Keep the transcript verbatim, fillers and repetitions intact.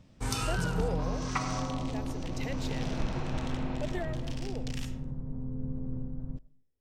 That's a goal. That's an intention. But there are no rules.